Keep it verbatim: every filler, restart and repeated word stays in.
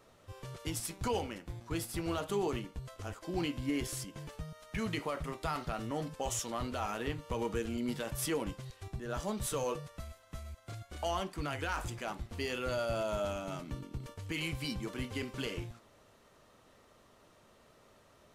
E siccome questi emulatori, alcuni di essi più di quattrocentottanta non possono andare proprio per limitazioni della console, ho anche una grafica per, uh, per il video, per il gameplay.